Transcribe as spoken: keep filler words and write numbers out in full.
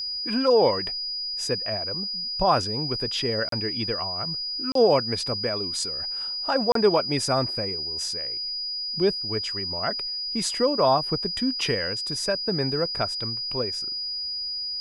"Lord," said Adam, pausing with a chair under either arm, "Lord, Mister Bellew, sir, I wonder what Miss Anthea will say." With which remark he strode off with the two chairs to set them in their accustomed places.